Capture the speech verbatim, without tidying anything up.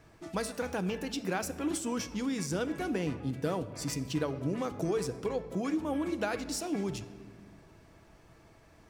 Mas o tratamento é de graça pelo SUS e o exame também. Então, se sentir alguma coisa, procure uma unidade de saúde.